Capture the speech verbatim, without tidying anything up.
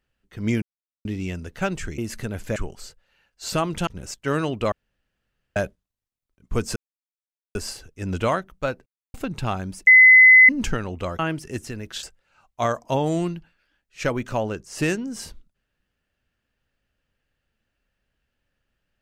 community and the country. These can affect individuals. Sometimes external dark that puts us in the dark, but oftentimes internal dark. Sometimes it's in ex- our own, shall we call it, sins,